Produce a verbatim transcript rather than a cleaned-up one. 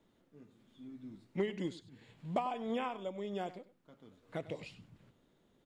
muy douze ba ñaar la muy ñaata quatorze